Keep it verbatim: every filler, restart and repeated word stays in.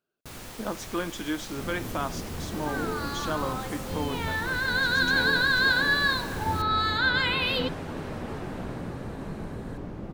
The article introduces a very fast, small, and shallow feed-forward network, which is trained on